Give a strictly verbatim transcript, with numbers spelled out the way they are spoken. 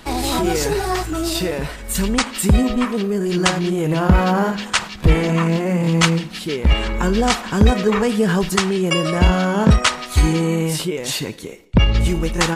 Yeah, yeah. Tell me, do you even really love me at all, babe? Yeah, I love, I love the way you're holding me in and all. Yeah, yeah. Check it. You ain't that.